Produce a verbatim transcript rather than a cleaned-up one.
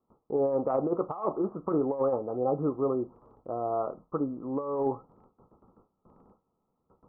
and I make a power. This is pretty low end. I mean, I do really uh, pretty low